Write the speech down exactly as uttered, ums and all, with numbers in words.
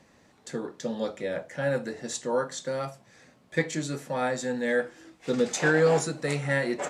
to, to look at, kind of the historic stuff, pictures of flies in there, the materials that they had. It's